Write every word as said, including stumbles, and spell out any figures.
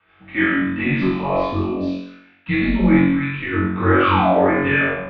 care in days of hospitals, giving away free care and crashing the party down.